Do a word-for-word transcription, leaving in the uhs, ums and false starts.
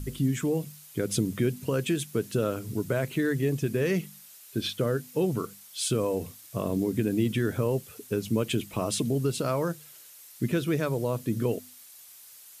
Like usual, got some good pledges, but uh, we're back here again today to start over. So um, we're going to need your help as much as possible this hour because we have a lofty goal.